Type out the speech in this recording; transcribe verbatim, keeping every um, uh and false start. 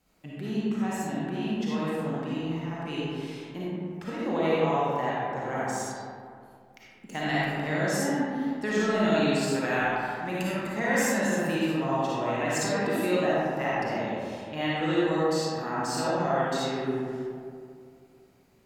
and being present and being joyful and being happy and putting away all of that, the rest. Again, that comparison, there's really no use for that. I mean, comparison is the thief of all joy, and I started to feel that that day and really worked um, so hard to